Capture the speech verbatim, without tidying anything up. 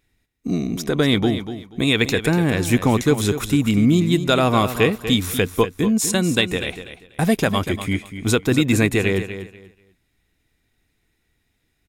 Hmm, c'était bien beau. Mais avec le temps, à ce compte-là vous a coûté des milliers de dollars en frais, puis vous ne faites pas une scène d'intérêt. Avec la banque Q, vous obtenez des intérêts